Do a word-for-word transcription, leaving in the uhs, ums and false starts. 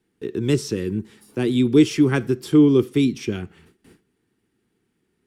missing that you wish you had the tool or feature